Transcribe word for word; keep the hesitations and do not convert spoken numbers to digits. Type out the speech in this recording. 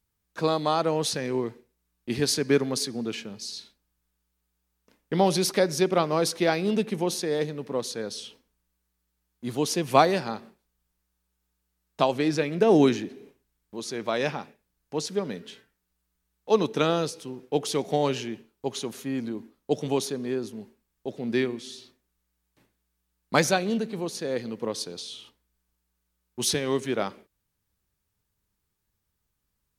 clamaram ao Senhor e receberam uma segunda chance. Irmãos, isso quer dizer para nós que ainda que você erre no processo, e você vai errar, talvez ainda hoje você vai errar, possivelmente. Ou no trânsito, ou com seu cônjuge, ou com seu filho, ou com você mesmo, ou com Deus. Mas ainda que você erre no processo, o Senhor virá.